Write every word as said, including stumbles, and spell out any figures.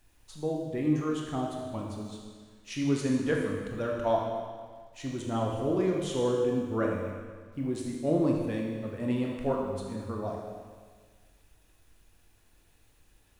possible dangerous consequences, she was indifferent to their talk. She was now wholly absorbed in Gray. He was the only thing of any importance in her life.